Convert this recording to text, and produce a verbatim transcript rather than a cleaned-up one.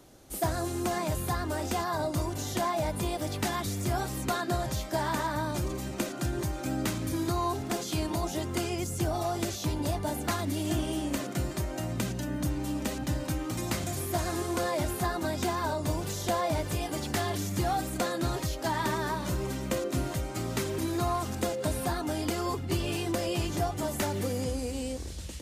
Самая-самая лучшая девочка ждет звоночка. Ну почему же ты все еще не позвонил? Самая-самая лучшая девочка ждет звоночка. Но кто-то самый любимый ее позабыл.